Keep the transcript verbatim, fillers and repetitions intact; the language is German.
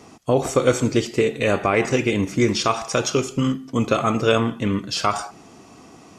Auch veröffentlichte er Beiträge in vielen Schachzeitschriften, unter anderem im "Schach".